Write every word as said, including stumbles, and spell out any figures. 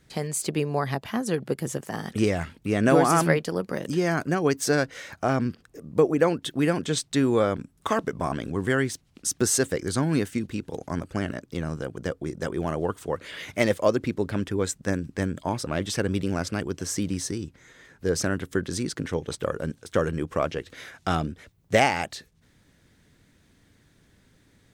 tends to be more haphazard because of that. Yeah, yeah, no, yours um, is very deliberate. Yeah, no, it's uh, um, but we don't we don't just do um, carpet bombing. We're very specific. There's only a few people on the planet, you know, that that we that we want to work for. And if other people come to us, then then awesome. I just had a meeting last night with the C D C, the Center for Disease Control, to start a, start a new project. Um, that